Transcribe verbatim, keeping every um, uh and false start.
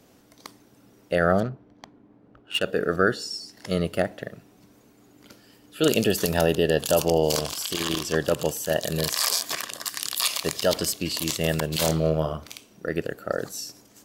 Aron, Shuppet Reverse, and a Cacturn. It's really interesting how they did a double series or double set in this, the Delta species and the normal uh, regular cards.